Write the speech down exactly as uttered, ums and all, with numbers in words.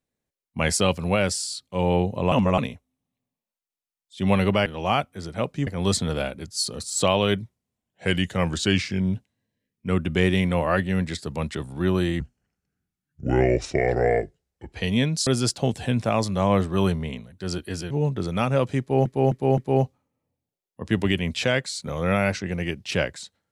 Myself and Wes owe a lot more money. So you want to go back a lot? Does it help you? I can listen to that. It's a solid, heady conversation. No debating, no arguing, just a bunch of really well thought out opinions. What does this whole ten thousand dollars really mean? Like, does it, is it, does it not help people? People, people, people? Or people getting checks? No, they're not actually going to get checks.